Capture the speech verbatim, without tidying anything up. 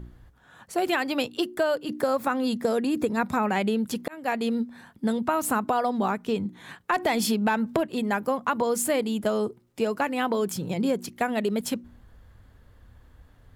所以听姐妹，一哥一哥放一哥，你一定要泡来啉，一工甲啉两包三包拢无要紧。啊，但是万不因若讲啊无说你都着甲领无钱诶，你着一工甲啉要七。